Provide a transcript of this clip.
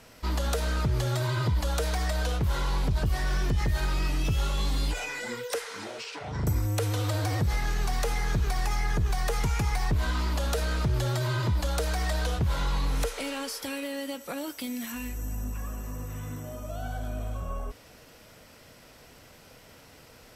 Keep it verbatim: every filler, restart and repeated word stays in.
Started with a broken heart.